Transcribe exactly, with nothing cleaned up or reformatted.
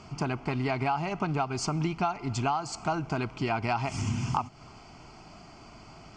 तलब कर लिया गया है। पंजाब असम्बली का इजलास कल तलब किया गया है। अब